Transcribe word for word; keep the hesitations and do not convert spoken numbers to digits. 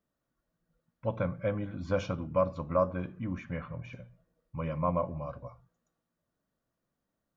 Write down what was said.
"Potem Emil zeszedł bardzo blady i uśmiechnął się: Moja mama umarła."